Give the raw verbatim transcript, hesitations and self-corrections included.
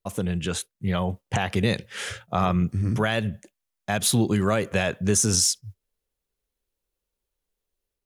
nothing and just, you know, pack it in. Um, mm-hmm. Brad, absolutely right that this is